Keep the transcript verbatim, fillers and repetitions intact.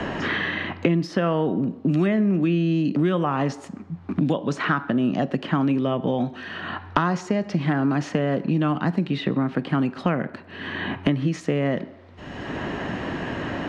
And so when we realized what was happening at the county level, I said to him, I said, you know, I think you should run for county clerk. And he said,